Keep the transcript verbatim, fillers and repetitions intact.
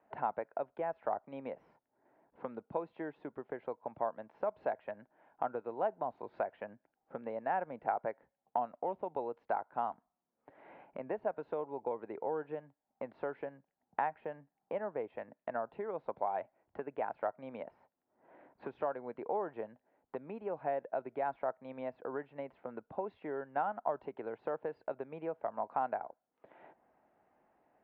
topic of gastrocnemius. From the posterior superficial compartment subsection under the leg muscle section from the anatomy topic on orthobullets dot com. In this episode, we'll go over the origin, insertion, action, innervation, and arterial supply to the gastrocnemius. So starting with the origin, the medial head of the gastrocnemius originates from the posterior non-articular surface of the medial femoral condyle.